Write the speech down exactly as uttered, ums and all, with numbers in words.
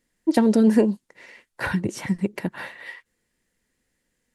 그 정도는 거리지 않을까.